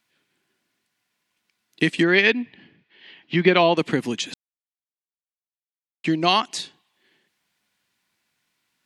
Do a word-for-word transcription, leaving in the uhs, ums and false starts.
If you're in, you get all the privileges. If you're not,